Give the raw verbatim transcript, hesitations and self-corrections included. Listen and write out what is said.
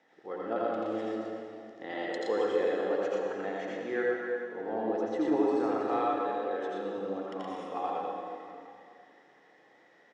or nut union, and of course we have an electrical connection here, along with two hoses on top, and then there's another one on the bottom.